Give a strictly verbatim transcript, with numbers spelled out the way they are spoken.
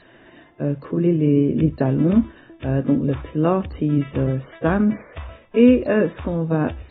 euh, coller les, les talons, euh, donc le Pilates euh, stance. Et euh, ce qu'on va